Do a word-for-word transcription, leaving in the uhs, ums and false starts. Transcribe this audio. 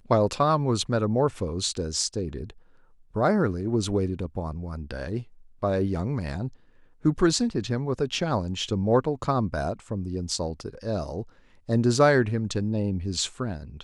While Tom was metamorphosed, as stated, Brierly was waited upon one day by a young man who presented him with a challenge to mortal combat from the insulted Elle, and desired him to name his friend.